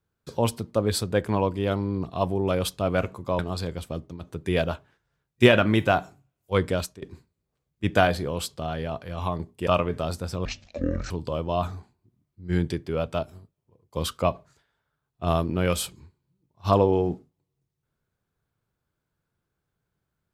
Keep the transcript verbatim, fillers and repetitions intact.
ostettavissa teknologian avulla jostain verkkokaupan asiakas välttämättä tiedä, tiedä mitä oikeasti pitäisi ostaa ja, ja hankkia. Tarvitaan sitä sellaista konsultoivaa myyntityötä, koska no jos haluaa